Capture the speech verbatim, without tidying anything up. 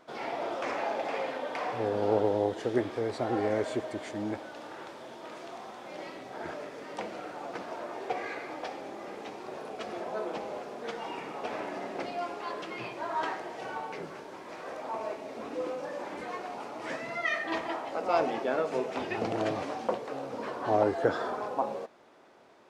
Oo, çok enteresan bir yere çıktık şimdi. Harika.